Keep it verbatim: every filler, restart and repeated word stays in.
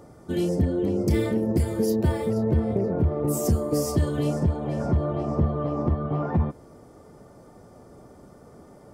Time goes by so slowly.